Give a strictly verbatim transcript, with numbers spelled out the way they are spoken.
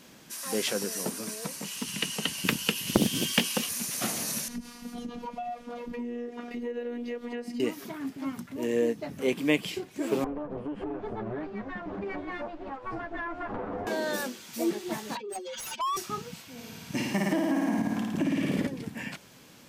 beş adet oldu. Pideleri önce yapacağız ki e, ekmek fırında uzun süre